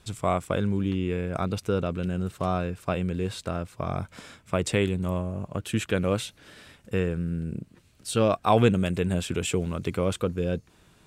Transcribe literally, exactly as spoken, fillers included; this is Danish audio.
Altså fra, fra alle mulige øh, andre steder, der er blandt andet fra, øh, fra M L S, der er fra, fra Italien og, og Tyskland også. Øhm, så afventer man den her situation, og det kan også godt være, at